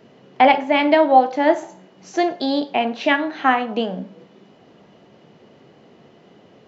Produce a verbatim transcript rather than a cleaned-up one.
Alexander Wolters, Sun Yee and Chiang Hai Ding.